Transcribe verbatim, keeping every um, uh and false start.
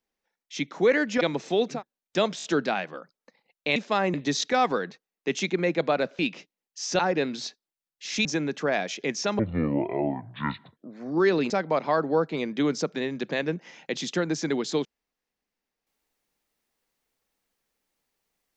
She quit her job, became a full-time dumpster diver, and find discovered that she can make about a week items she's in the trash. And some of them are just really talk about hardworking and doing something independent. And she's turned this into a social